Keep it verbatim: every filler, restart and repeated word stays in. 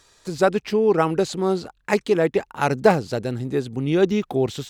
تہٕ زَدٕ چھُ راؤنڈَس منٛز اَکہِ لٹہِ اردَہ زدن ہِنٛدِس بُنیٲدی کورسَس